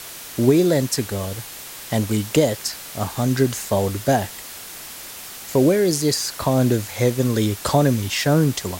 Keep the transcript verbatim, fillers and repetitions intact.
We lend to God, and we get a hundredfold back. For where is this kind of heavenly economy shown to us?